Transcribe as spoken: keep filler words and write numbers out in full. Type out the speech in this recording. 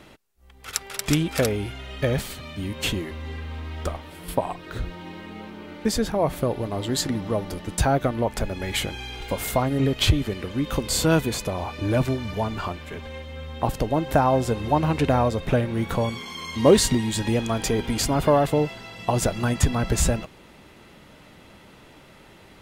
D A F U Q. The fuck? This is how I felt when I was recently robbed of the tag unlocked animation for finally achieving the Recon Service Star level one hundred. After one thousand one hundred hours of playing Recon, mostly using the M ninety-eight B sniper rifle, I was at ninety-nine percent